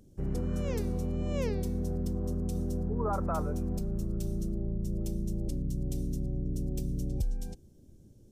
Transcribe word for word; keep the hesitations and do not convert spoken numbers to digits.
Goedartalen.